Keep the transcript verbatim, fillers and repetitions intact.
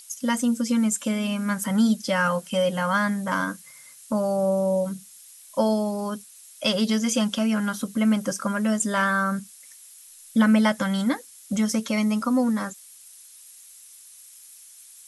las infusiones que de manzanilla o que de lavanda o, o eh, ellos decían que había unos suplementos como lo es la, la melatonina. Yo sé que venden como unas